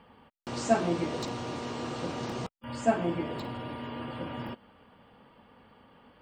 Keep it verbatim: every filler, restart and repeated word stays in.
Самый самый